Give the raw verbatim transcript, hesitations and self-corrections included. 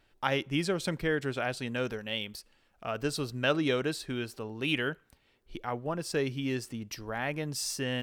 I these are some characters I actually know their names. Uh, this was Meliodas, who is the leader. He, I want to say he is the dragon sin